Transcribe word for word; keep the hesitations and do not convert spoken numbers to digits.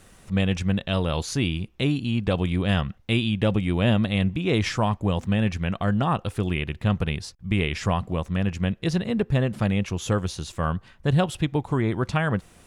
Management L L C, A E W M. A E W M and B A. Schrock Wealth Management are not affiliated companies. B A. Schrock Wealth Management is an independent financial services firm that helps people create retirement.